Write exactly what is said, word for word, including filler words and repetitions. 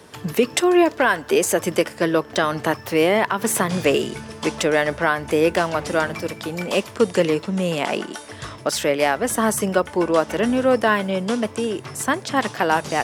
Victoria ප්‍රාන්තයේ සති දෙකක lockdown තත්ත්වය අවසන් වෙයි. වික්ටෝරියානු ප්‍රාන්තයේ ගම් වතුර අනතුරකින් එක් පුද්ගලයෙකු මේ යයි. ඔස්ට්‍රේලියාව සහ සිංගප්පූරුව අතර නිරෝධායනය නොමැති සංචාර කලාපයක්